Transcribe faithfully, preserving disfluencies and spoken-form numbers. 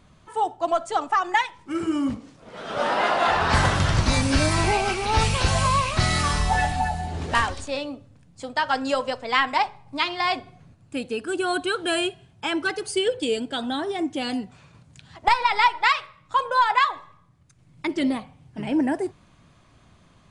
Phục của một trưởng phòng đấy. Ừ. Bảo Trinh, chúng ta còn nhiều việc phải làm đấy, nhanh lên. Thì chị cứ vô trước đi, em có chút xíu chuyện cần nói với anh Trình. Đây là lệnh đấy, không đùa đâu. Anh Trình à, hồi nãy mình nói tới